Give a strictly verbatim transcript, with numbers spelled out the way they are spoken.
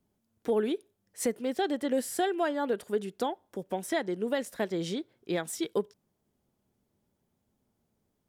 Pour lui, cette méthode était le seul moyen de trouver du temps pour penser à des nouvelles stratégies et ainsi optimiser